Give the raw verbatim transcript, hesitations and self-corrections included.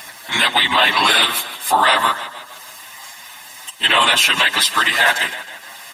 and that we might live forever. You know, that should make us pretty happy.